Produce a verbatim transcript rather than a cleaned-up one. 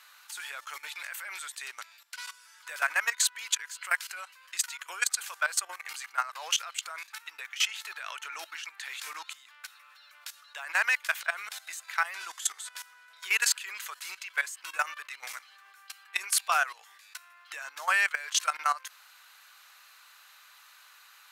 zu herkömmlichen F M-Systemen. Der Dynamic Speech Extractor ist die größte Verbesserung im Signalrauschabstand in der Geschichte der audiologischen Technologie. Dynamic F M ist kein Luxus. Jedes Kind verdient die besten Lernbedingungen. Inspiro, der neue Weltstandard.